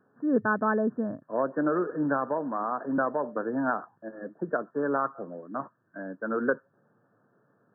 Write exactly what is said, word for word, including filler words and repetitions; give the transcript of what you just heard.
ရှိပါသွားလဲရှင်။အော်ကျွန်တော်တို့အင်တာဘောက်မှာအင်တာဘောက်ပရင်းကအဲထိတ်ကဆဲလားခုံပေါ့နော်။အဲကျွန်တော်လက်